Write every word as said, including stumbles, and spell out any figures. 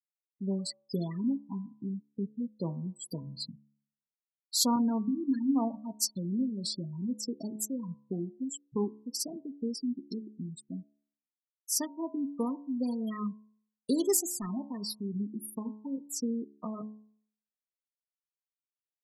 Vores hjerneegn det blev dårlig størrelse. Så når vi i mange år har trænet vores hjerne til altid at have fokus på f.eks. det, som vi ikke ønsker, så kan vi godt være ikke så samarbejdsvillige i forhold til at